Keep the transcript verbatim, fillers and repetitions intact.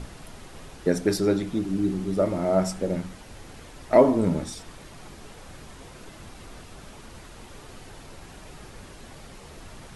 que as pessoas adquiriram de usar máscara. Algumas.